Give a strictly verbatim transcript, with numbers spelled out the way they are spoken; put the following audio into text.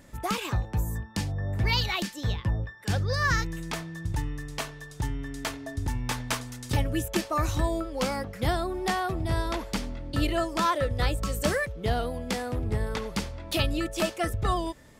That helps. Great idea. Good luck. Can we skip our homework? No, no, no. Eat a lot of nice dessert? No, no, no. Can you take us both?